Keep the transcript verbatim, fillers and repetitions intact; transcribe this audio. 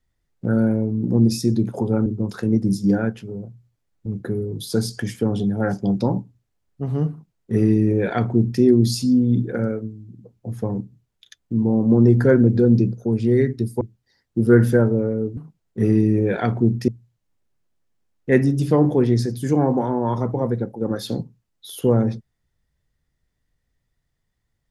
Euh, on essaie de programmer, d'entraîner des I A, tu vois. Donc, euh, ça, c'est ce que je fais en général à plein temps. Mhm. Et à côté aussi, euh, enfin, mon, mon école me donne des projets. Des fois, ils veulent faire. Euh, et à côté, il y a des différents projets. C'est toujours en, en rapport avec la programmation. Soit